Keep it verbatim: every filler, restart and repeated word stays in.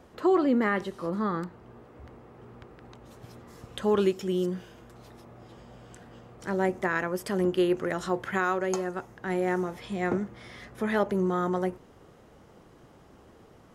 Totally magical, huh? Totally clean. I like that. I was telling Gabriel how proud I am, I am of him for helping Mama. Like,